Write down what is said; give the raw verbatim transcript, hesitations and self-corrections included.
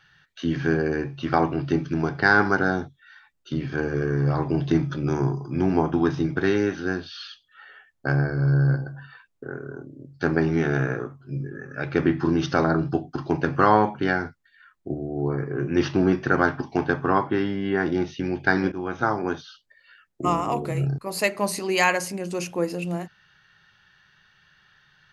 Tive, tive algum tempo numa câmara, tive algum tempo no, numa ou duas empresas. ah, ah, Também ah, acabei por me instalar um pouco por conta própria. O, ah, neste momento trabalho por conta própria e, e em simultâneo dou as aulas. Ah, O, ok. Consegue conciliar assim as duas coisas, não é?